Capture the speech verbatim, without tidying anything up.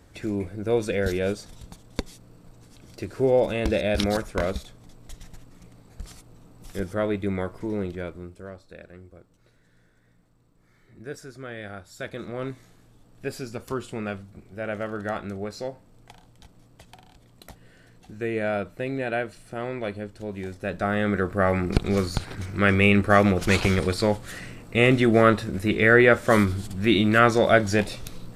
to those areas to cool and to add more thrust. It would probably do more cooling job than thrust adding, but this is my uh, second one. This is the first one I've, that I've ever gotten to whistle. The uh, thing that I've found, like I've told you, is that diameter problem was my main problem with making it whistle. And you want the area from the nozzle exit